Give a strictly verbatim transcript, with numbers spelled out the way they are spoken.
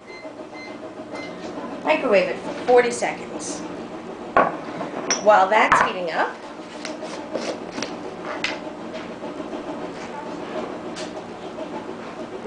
Microwave it for forty seconds. While that's heating up,